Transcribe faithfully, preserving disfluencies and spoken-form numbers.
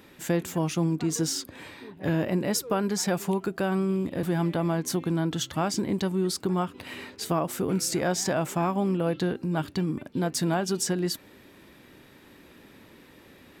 Feldforschung dieses äh, N S-Bandes hervorgegangen. Wir haben damals sogenannte Straßeninterviews gemacht. Es war auch für uns die erste Erfahrung, Leute nach dem Nationalsozialismus